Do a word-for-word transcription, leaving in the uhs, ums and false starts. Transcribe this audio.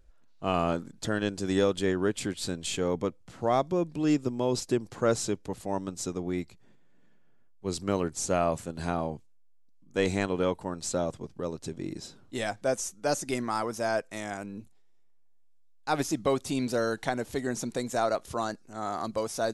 uh, turned into the L J Richardson show. But probably the most impressive performance of the week was Millard South and how they handled Elkhorn South with relative ease. Yeah, that's that's the game I was at, and obviously both teams are kind of figuring some things out up front uh, on both sides